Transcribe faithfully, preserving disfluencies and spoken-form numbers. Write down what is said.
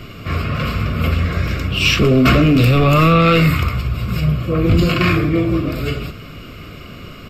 Show बंद है भाई।